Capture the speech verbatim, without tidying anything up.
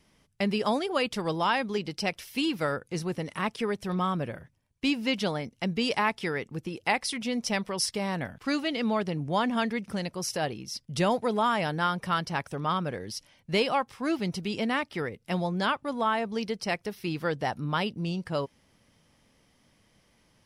And the only way to reliably detect fever is with an accurate thermometer. Be vigilant and be accurate with the Exergen Temporal Scanner, proven in more than one hundred clinical studies. Don't rely on non-contact thermometers. They are proven to be inaccurate and will not reliably detect a fever that might mean COVID.